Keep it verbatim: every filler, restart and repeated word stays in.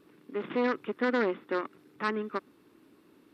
Deseo que todo esto tan inco-